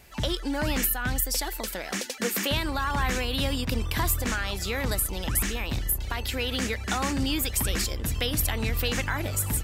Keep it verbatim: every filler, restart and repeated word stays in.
eight million songs to shuffle through. With Fan La La Radio, you can customize your listening experience by creating your own music stations based on your favorite artists.